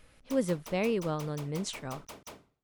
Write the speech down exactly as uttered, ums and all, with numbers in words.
He was a very well-known minstrel.